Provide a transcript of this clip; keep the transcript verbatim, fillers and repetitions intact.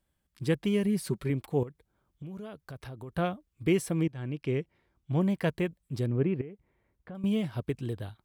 ᱡᱟᱹᱛᱤᱭᱟᱹᱨᱤ supreme court ᱢᱩᱨᱟᱜ ᱠᱟᱛᱷᱟᱜᱚᱴᱟ ᱵᱮᱼᱥᱟᱝᱵᱤᱫᱷᱟᱱᱤᱠ ᱮ ᱢᱚᱱᱮ ᱠᱟᱛᱮᱫ ᱡᱟᱱᱩᱣᱟᱨᱤ ᱨᱮ ᱠᱟᱹᱢᱤᱭ ᱦᱟᱹᱯᱤᱫ ᱞᱮᱫᱟ ᱾